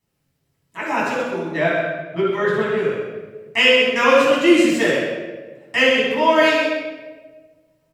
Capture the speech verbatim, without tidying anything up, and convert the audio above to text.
I got you. Cool, Dad. Look, verse twenty-two. And notice what Jesus said. And the glory